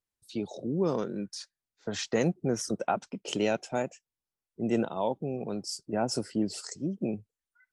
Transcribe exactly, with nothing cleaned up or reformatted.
viel Ruhe und Verständnis und Abgeklärtheit in den Augen und ja, so viel Frieden